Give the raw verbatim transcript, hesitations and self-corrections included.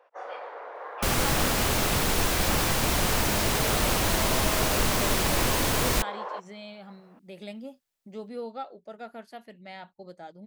सारी चीजें हम देख लेंगे, जो भी होगा ऊपर का खर्चा फिर मैं आपको बता दूंगी।